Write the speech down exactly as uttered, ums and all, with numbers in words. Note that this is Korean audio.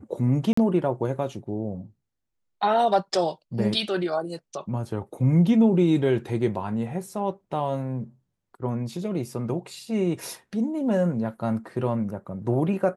공기놀이라고 해가지고, 아, 맞죠. 네, 공기놀이 많이 했죠. 맞아요. 공기놀이를 되게 많이 했었던 그런 시절이 있었는데, 혹시 삐님은 약간 그런 약간 놀이 같은